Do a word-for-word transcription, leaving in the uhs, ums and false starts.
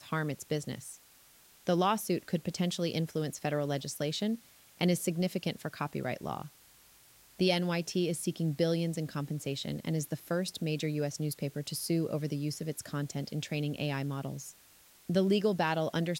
harm its business. The lawsuit could potentially influence federal legislation and is significant for copyright law. The N Y T is seeking billions in compensation and is the first major U S newspaper to sue over the use of its content in training A I models. The legal battle underscores